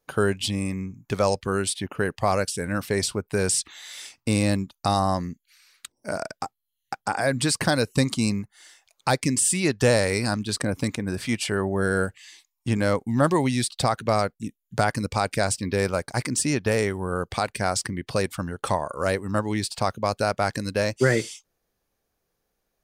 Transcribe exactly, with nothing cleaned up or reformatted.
encouraging developers to create products that interface with this. And um, uh, I, I'm just kind of thinking, I can see a day, I'm just going to think into the future where, you know, remember we used to talk about back in the podcasting day, like I can see a day where a podcast can be played from your car, right? Remember we used to talk about that back in the day? Right.